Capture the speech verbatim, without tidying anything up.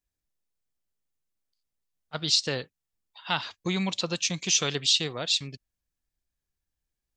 Abi işte ha bu yumurtada çünkü şöyle bir şey var. Şimdi